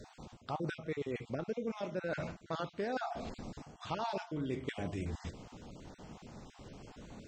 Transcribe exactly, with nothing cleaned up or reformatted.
කවුද අපේ බන්දුරු ගුණවර්ධන මහත්තයා කාලකුල්ලෙක් කියලා තියෙනවා.